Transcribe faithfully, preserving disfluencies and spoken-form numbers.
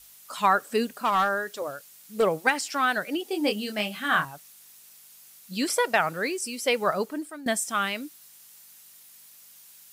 cart, food cart or little restaurant or anything that you may have, you set boundaries. You say, we're open from this time.